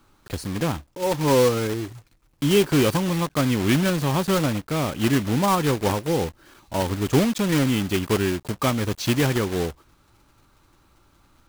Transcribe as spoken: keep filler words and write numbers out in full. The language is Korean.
됐습니다. 어허이. 이에 그 여성 문학관이 울면서 하소연하니까 이를 무마하려고 하고, 어, 그리고 조홍천 의원이 이제 이거를 국감에서 질의하려고